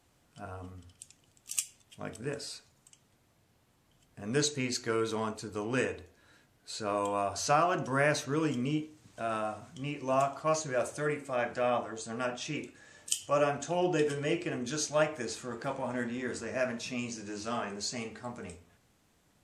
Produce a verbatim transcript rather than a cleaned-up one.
um, like this. And this piece goes onto the lid. So uh, solid brass, really neat, uh, neat lock. Cost me about thirty-five dollars. They're not cheap. But I'm told they've been making them just like this for a couple hundred years. They haven't changed the design, the same company.